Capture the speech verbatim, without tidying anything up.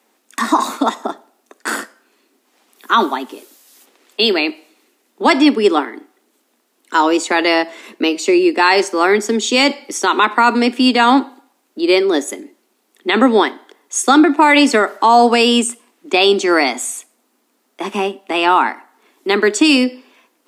I don't like it. Anyway, what did we learn? I always try to make sure you guys learn some shit. It's not my problem if you don't. You didn't listen. Number one, slumber parties are always dangerous. Okay, they are. Number two,